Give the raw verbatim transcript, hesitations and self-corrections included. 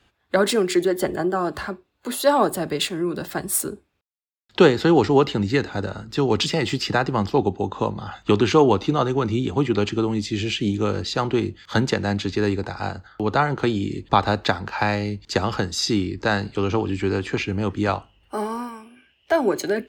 然后这种直觉简单到他不需要再被深入的反思。对，所以我说我挺理解他的，就我之前也去其他地方做过播客嘛，有的时候我听到那个问题也会觉得这个东西其实是一个相对很简单直接的一个答案，我当然可以把它展开讲很细，但有的时候我就觉得确实没有必要。哦，但我觉得